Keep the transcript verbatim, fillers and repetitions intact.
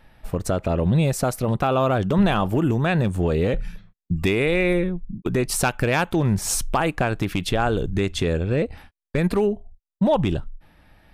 forțată a României s-a strămutat la oraș. Dom'le, a avut lumea nevoie de... Deci s-a creat un spike artificial de cerere pentru mobilă.